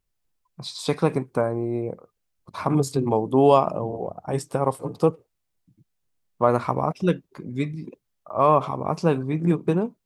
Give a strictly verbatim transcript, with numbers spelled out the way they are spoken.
بس شكلك انت يعني متحمس للموضوع او عايز تعرف اكتر. فانا هبعت لك فيديو. اه هبعت لك فيديو كده